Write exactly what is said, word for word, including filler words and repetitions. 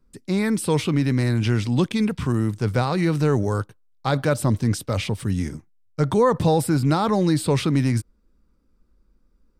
and social media managers looking to prove the value of their work, I've got something special for you. Agorapulse is not only social media